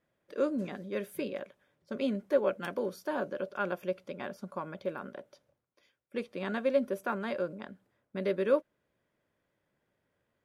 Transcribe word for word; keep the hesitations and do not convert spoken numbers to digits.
Ungern gör fel som inte ordnar bostäder åt alla flyktingar som kommer till landet. Flyktingarna vill inte stanna i Ungern, men det beror